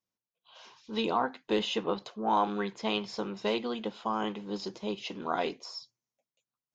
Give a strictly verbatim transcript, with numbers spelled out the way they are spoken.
The Archbishop of Tuam retained some vaguely defined visitation rights.